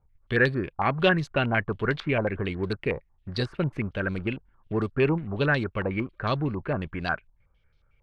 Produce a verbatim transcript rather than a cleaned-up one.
பிறகு ஆப்கானிஸ்தான் நாட்டு புரட்சியாளர்களை ஒடுக்க ஜஸ்வந்த் சிங் தலைமையில் ஒரு பெரும் முகலாயப் படையை காபூலுக்கு அனுப்பினார்.